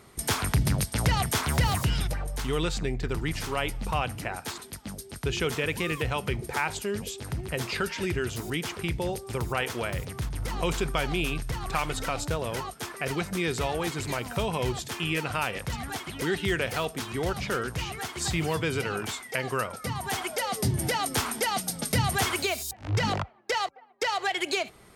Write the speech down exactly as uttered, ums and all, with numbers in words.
You're listening to the Reach Right podcast, the show dedicated to helping pastors and church leaders reach people the right way. Hosted by me, Thomas Costello, and with me as always is my co-host, Ian Hyatt. We're here to help your church see more visitors and grow.